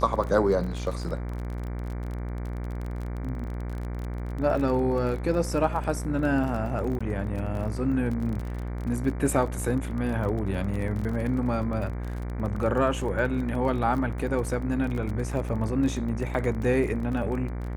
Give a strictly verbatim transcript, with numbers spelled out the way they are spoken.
صاحبك قوي يعني الشخص ده. لا لو كده الصراحة حاسس ان انا ه- هقول يعني اظن نسبة تسعة وتسعين في المية هقول يعني بما انه ما ما ما اتجرأش وقال ان هو اللي عمل كده وسابني انا اللي البسها، فما اظنش ان دي حاجة تضايق ان انا اقول